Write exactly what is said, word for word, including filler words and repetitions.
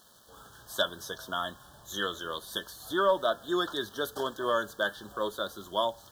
seven six nine, zero zero six zero. That Buick is just going through our inspection process as well.